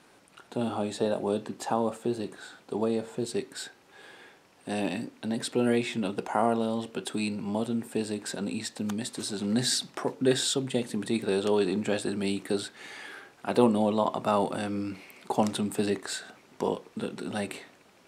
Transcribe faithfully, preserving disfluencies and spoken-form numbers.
I don't know how you say that word, the Tao of Physics, the way of physics. Uh, an exploration of the parallels between modern physics and Eastern mysticism. This pro this subject in particular has always interested me because I don't know a lot about um, quantum physics, but the, the, like